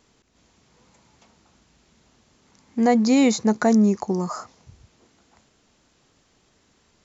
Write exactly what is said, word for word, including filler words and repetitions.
надеюсь на каникулах